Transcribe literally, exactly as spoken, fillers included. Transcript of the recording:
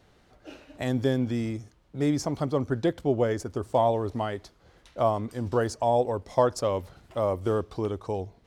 and then the maybe sometimes unpredictable ways that their followers might um, embrace all or parts of, of their political